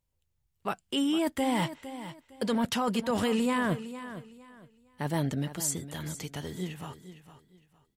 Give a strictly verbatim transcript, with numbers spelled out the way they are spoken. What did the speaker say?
Vad är det? De har tagit Aurélien. Jag vände mig på sidan och tittade yrvak.